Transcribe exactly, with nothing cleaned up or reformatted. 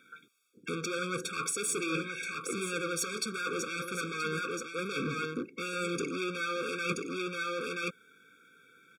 And dealing with toxicity, you know, the result of that was often among women. And, you know, and I, you know, and I